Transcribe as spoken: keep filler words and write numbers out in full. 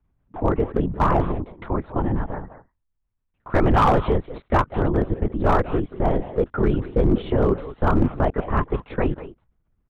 reportedly violent towards one another. Criminologist Doctor Elizabeth Yardley says that Greaves showed some psychopathic traits,